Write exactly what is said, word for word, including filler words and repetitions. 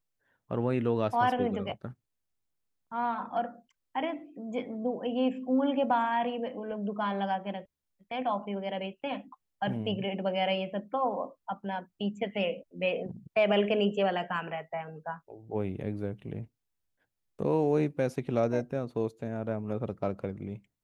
और वही लोग आसपास और घूम रहे होते हैं। हाँ और अरे ज, दु, ये स्कूल के बाहर ही वो लोग दुकान लगा के रखते हैं, टॉफी वगैरह बेचते हैं और हम्म। सिगरेट वगैरह ये सब तो अपना पीछे से टेबल के नीचे वाला काम रहता है उनका। वही एग्जैक्टली exactly। तो वही पैसे खिला देते हैं और सोचते हैं यार हमने सरकार खरीद ली।